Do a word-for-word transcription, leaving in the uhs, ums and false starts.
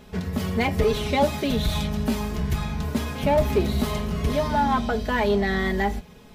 Next is shellfish. Shellfish, yung mga pagkain na nas